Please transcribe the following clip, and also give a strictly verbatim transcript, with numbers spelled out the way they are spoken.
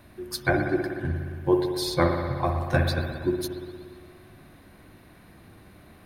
expanded and bought some other types of goods.